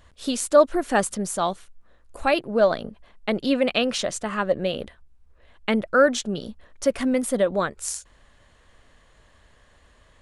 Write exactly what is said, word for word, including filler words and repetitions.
He still professed himself quite willing and even anxious to have it made, and urged me to commence it at once.